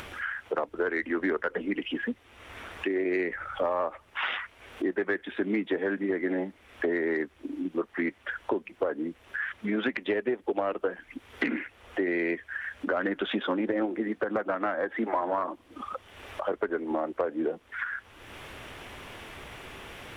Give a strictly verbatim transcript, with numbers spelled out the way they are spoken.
ਰੱਬ ਦਾ ਰੇਡੀਓ ਵੀ ਉਹ ਤਾਂ ਹੀ ਲਿਖੀ ਸੀ। ਅਤੇ ਇਹਦੇ ਵਿੱਚ ਸਿੰਮੀ ਚਹਿਲ ਜੀ ਹੈਗੇ ਨੇ ਅਤੇ ਗੁਰਪ੍ਰੀਤ ਘੋਗੀ ਭਾਜੀ, ਮਿਊਜ਼ਿਕ ਜੈਦੇਵ ਕੁਮਾਰ ਦਾ। ਅਤੇ ਗਾਣੇ ਤੁਸੀਂ ਸੁਣੀ ਰਹੇ ਹੋਗੇ ਜੀ। ਪਹਿਲਾ ਗਾਣਾ ਐਸੀ ਮਾਵਾਂ, ਹਰਭਜਨ ਮਾਨ ਭਾਜੀ ਦਾ।